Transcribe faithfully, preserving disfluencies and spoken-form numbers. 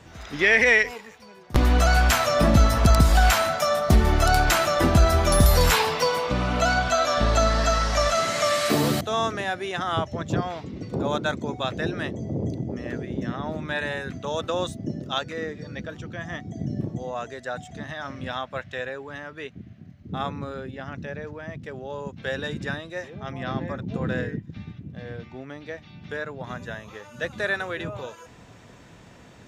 ये है दोस्तों, मैं अभी यहाँ पहुँचा हूँ गवादर को बातिल में। मैं अभी यहाँ हूँ, मेरे दो दोस्त आगे निकल चुके हैं, वो आगे जा चुके हैं। हम यहाँ पर ठहरे हुए हैं। अभी हम यहाँ ठहरे हुए हैं कि वो पहले ही जाएंगे, हम यहाँ पर थोड़े घूमेंगे फिर वहाँ जाएंगे। देखते रहना वीडियो को।